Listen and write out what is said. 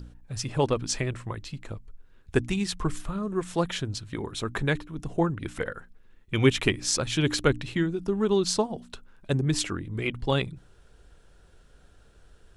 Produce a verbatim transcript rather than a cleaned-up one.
as he held up his hand for my teacup, that these profound reflections of yours are connected with the Hornby affair, in which case I should expect to hear that the riddle is solved and the mystery made plain.